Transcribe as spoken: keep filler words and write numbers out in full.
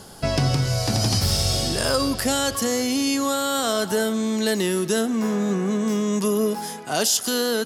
لو کاتەی وادەم لە نێودەم بوو عەشقت